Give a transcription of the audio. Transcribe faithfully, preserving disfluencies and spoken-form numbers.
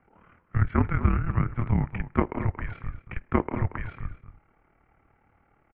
相对的日本叫做 Git 俄罗斯 Git 俄罗斯